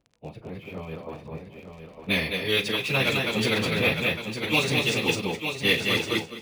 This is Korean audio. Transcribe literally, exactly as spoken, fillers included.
검색을 해주셔야 네, 네, 제가 혹시나 검색을 했는데 검색을 해주셔서 예, 예,